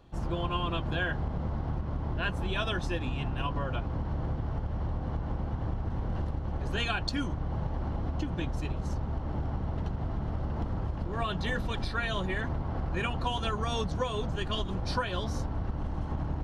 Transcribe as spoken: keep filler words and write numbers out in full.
What's going on up there? That's the other city in Alberta. Because they got two. Two big cities. We're on Deerfoot Trail here. They don't call their roads roads, they call them trails.